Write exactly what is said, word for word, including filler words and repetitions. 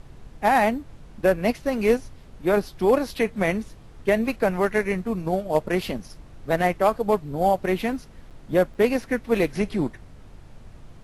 And the next thing is your store statements can be converted into no operations. When I talk about no operations, your peg script will execute